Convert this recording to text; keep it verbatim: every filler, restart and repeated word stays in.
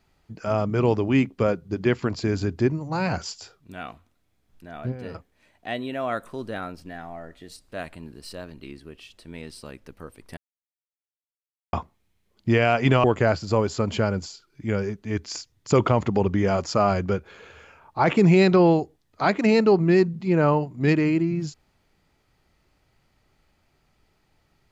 uh, middle of the week, but the difference is it didn't last. No, no, it yeah. did. And, you know, our cooldowns now are just back into the seventies, which to me is like the perfect time. Oh. Yeah, you know, forecast is always sunshine. It's, you know, it, it's so comfortable to be outside, but I can handle, I can handle mid, you know, mid eighties.